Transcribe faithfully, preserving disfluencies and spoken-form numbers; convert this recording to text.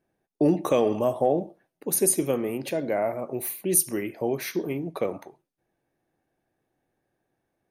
Um cão marrom possessivamente agarra um frisbee roxo em um campo.